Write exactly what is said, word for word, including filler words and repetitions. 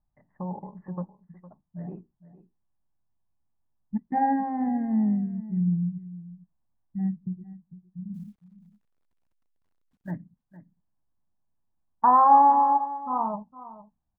そう、すごい楽しかったり。うーん。うん。はい。ああ、